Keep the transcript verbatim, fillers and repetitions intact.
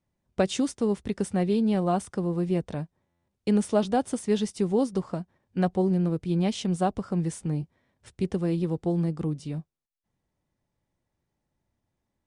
почувствовав прикосновение ласкового ветра, и наслаждаться свежестью воздуха, наполненного пьянящим запахом весны, впитывая его полной грудью.